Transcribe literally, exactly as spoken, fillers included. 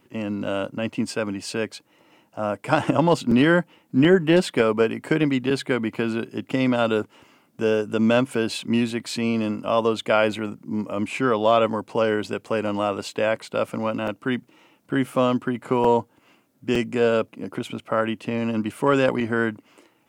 in uh, nineteen seventy-six. Uh, kind of almost near near disco, but it couldn't be disco because it, it came out of the the Memphis music scene, and all those guys are, I'm sure a lot of them were players that played on a lot of the Stax stuff and whatnot. Pretty pretty fun, pretty cool, big uh, Christmas party tune. And before that, we heard